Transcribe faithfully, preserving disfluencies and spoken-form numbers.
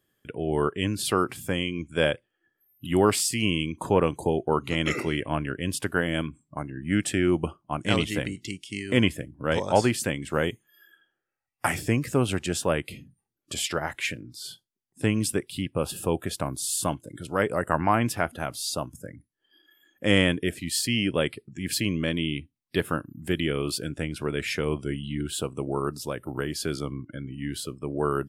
or insert thing that you're seeing, quote unquote, organically on your Instagram, on your YouTube, on anything. L G B T Q. Anything, right? Plus. All these things, right? I think those are just like distractions, things that keep us focused on something. Because, right, like our minds have to have something. And if you see, like, you've seen many different videos and things where they show the use of the words like racism and the use of the word